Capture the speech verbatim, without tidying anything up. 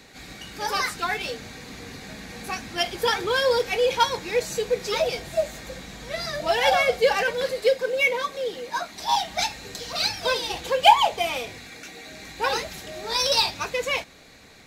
It's not starting. It's not, it's not, look, look, I need help. You're a super genius. No, what no. am I going to do? I don't know what to do. Come here and help me. Okay, let's get it. Come, come get it then. Come. Let's play it. I'm going to say it.